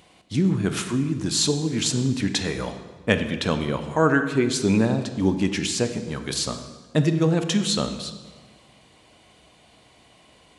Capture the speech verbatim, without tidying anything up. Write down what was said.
You have freed the soul of your son with your tail. And if you tell me a harder case than that, you will get your second youngest son. And then you'll have two sons.